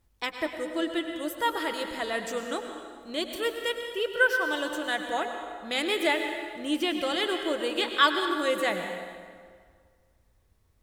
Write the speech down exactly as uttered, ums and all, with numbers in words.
একটা প্রকল্পের প্রস্তাব হারিয়ে ফেলার জন্য নেতৃত্বের তীব্র সমালোচনার পর ম্যানেজার নিজের দলের ওপর রেগে আগুন হয়ে যায়।